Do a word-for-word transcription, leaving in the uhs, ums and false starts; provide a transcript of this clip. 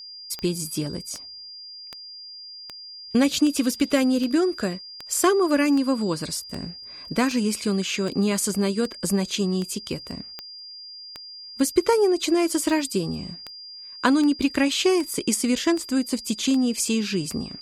успеть сделать. Начните воспитание ребенка с самого раннего возраста, даже если он еще не осознает значение этикета. Воспитание начинается с рождения. Оно не прекращается и совершенствуется в течение всей жизни.